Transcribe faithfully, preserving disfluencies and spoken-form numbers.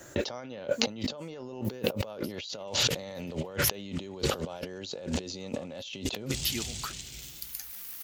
Tanya, can you tell me a little bit about yourself and the work that you do with providers at Vizient and S G two?